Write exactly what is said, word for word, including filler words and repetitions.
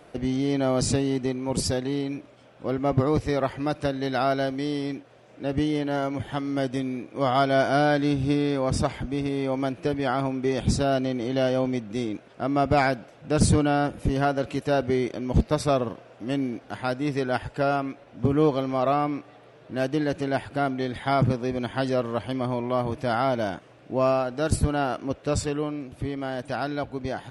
نبيين وسيد المرسلين والمبعوث رحمة للعالمين نبينا محمد وعلى آله وصحبه ومن تبعهم بإحسان إلى يوم الدين. أما بعد، درسنا في هذا الكتاب المختصر من أحاديث الأحكام بلوغ المرام من أدلة الأحكام للحافظ ابن حجر رحمه الله تعالى، ودرسنا متصل فيما يتعلق بأحكام